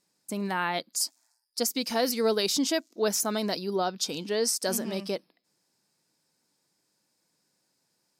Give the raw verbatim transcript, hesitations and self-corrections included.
that just because your relationship with something that you love changes doesn't mm-hmm. make it